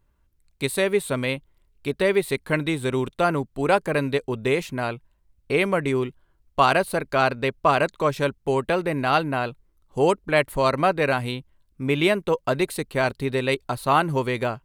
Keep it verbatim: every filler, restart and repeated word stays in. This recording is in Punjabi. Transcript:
ਕਿਸੇ ਵੀ ਸਮੇਂ ਕਿਤੇ ਵੀ ਸਿੱਖਣ ਦੀ ਜ਼ਰੂਰਤਾਂ ਨੂੰ ਪੂਰਾ ਕਰਨ ਦੇ ਉਦੇਸ਼ ਨਾਲ ਇਹ ਮੋਡਿਊਲ ਭਾਰਤ ਸਰਕਾਰ ਦੇ ਭਾਰਤ ਕੌਸ਼ਲ ਪੋਰਟਲ ਦੇ ਨਾਲ ਨਾਲ ਹੋਰ ਪਲੈਟਫਾਰਮਾਂ ਦੇ ਰਾਹੀਂ ਮਿਲੀਅਨ ਤੋਂ ਅਧਿਕ ਸਿੱਖਿਆਰਥੀ ਦੇ ਲਈ ਅਸਾਨ ਹੋਵੇਗਾ।